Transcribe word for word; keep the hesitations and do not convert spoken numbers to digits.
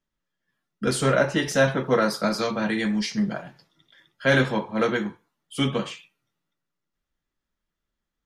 به سرعت یک ظرف پر از غذا برای موش میبرد. خیلی خوب، حالا بگو. زود باش.